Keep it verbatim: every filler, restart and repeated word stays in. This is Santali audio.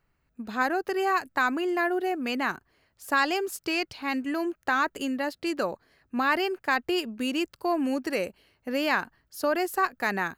ᱵᱷᱟᱨᱚᱛ ᱨᱮᱭᱟᱜ ᱛᱟᱢᱤᱞᱱᱟᱲᱩ ᱨᱮ ᱢᱮᱱᱟᱜ ᱥᱟᱞᱮᱢ ᱥᱴᱮᱴ ᱦᱮᱱᱰᱞᱩᱢ ᱛᱟᱸᱛ ᱤᱱᱰᱟᱥᱴᱨᱤ ᱫᱚ ᱢᱟᱨᱮᱱ ᱠᱟᱹᱴᱤᱡ ᱵᱤᱨᱤᱛ ᱠᱚ ᱢᱩᱫᱽᱨᱮ ᱨᱮᱭᱟᱜ ᱥᱚᱨᱮᱥᱟᱜ ᱠᱟᱱᱟ ᱾